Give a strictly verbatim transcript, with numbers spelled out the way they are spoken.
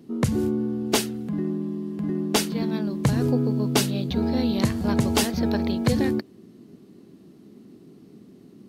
Jangan lupa kuku-kukunya juga ya, lakukan seperti gerakan